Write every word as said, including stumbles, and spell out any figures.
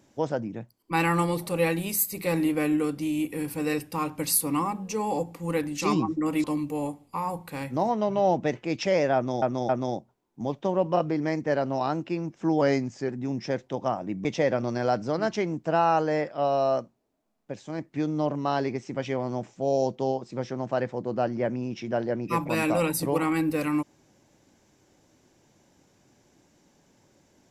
Cosa dire? Ma erano molto realistiche a livello di eh, fedeltà al personaggio oppure diciamo Sì, hanno ridotto un po'? Ah, ok. no, no, no, perché c'erano, erano- erano- molto probabilmente erano anche influencer di un certo calibro. C'erano nella zona centrale, eh, persone più normali che si facevano foto, si facevano fare foto dagli amici, dalle amiche e Vabbè, allora quant'altro. sicuramente erano